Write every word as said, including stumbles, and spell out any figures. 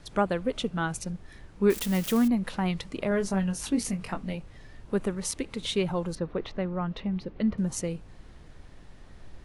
His brother Richard Marsden worked in a joint-in claim to the Arizona Sluicing Company, with the respected shareholders of which they were on terms of intimacy.